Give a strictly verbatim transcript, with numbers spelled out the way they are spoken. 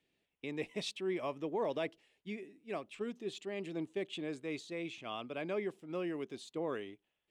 in the history of the world. Like, you, you know, truth is stranger than fiction, as they say, Sean, but I know you're familiar with the story.